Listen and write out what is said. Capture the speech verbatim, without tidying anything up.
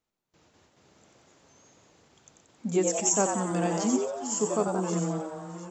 детский сад номер один сухогузево